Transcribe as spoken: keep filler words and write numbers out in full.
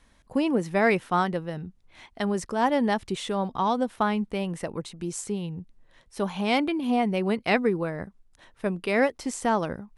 Queen was very fond of him, and was glad enough to show him all the fine things that were to be seen. So hand in hand they went everywhere, from garret to cellar,